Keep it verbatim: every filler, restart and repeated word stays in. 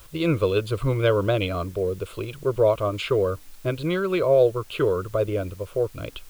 The invalids, of whom there were many on board the fleet, were brought on shore, and nearly all were cured by the end of a fortnight.